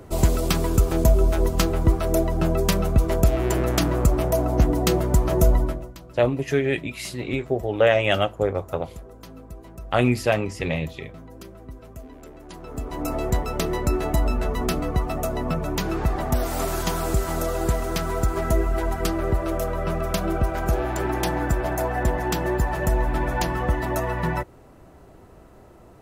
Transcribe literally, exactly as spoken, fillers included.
Sen bu çocuğu ikisini ilkokulda yan yana koy bakalım. Hangisi hangisine benziyor?